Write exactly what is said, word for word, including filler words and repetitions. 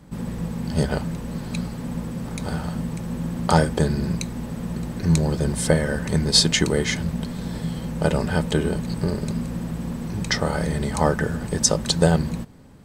you know, uh, I've been more than fair in this situation. I don't have to uh, try any harder. It's up to them.